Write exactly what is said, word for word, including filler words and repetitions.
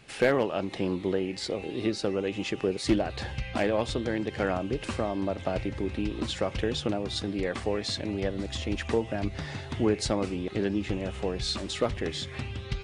feral untamed blades of his uh, relationship with Silat. I also learned the karambit from Marpati Puti instructors when I was in the Air Force, and we had an exchange program with some of the Indonesian Air Force instructors.